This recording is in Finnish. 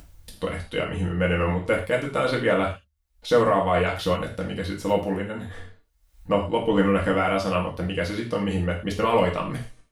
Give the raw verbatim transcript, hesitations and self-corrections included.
vaihtoehtoja, mihin me menemme, mutta ehkä jätetään se vielä seuraavaan jaksoon, että mikä sitten se lopullinen, no lopullinen on ehkä väärä sana, mutta mikä se sitten on, mihin me, mistä me aloitamme.